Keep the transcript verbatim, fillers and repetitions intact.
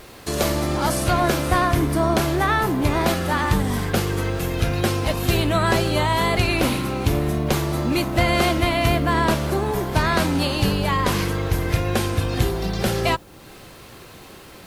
Ho soltanto la mia età e fino a ieri mi teneva compagnia.